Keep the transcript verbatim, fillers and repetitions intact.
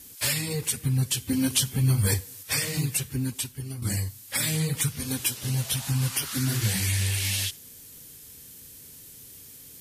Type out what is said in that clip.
Hey, tripping, a tripping, a tripping away. Hey, tripping, a tripping away. Hey, tripping, a tripping, a tripping, a tripping away.